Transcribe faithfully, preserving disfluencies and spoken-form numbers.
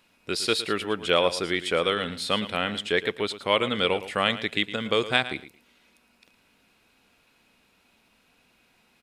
The sisters were jealous of each other, and sometimes Jacob was caught in the middle, trying to keep them both happy.